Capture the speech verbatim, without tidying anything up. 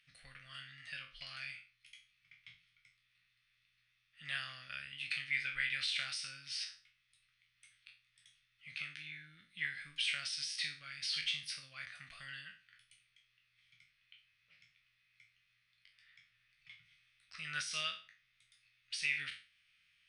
record one, hit apply. And now uh, you can view the radial stresses. You can view your hoop stresses too by switching to the Y component. Clean this up, save your